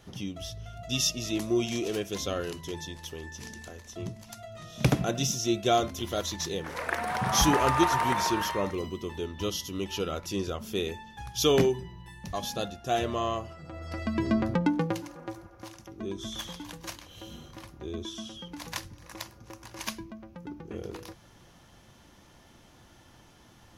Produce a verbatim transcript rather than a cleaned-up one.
cubes. This is a Moyu M F S R M twenty twenty, I think, and this is a GAN three fifty-six M. So I'm going to do the same scramble on both of them just to make sure that things are fair. So I'll start the timer. This, this, and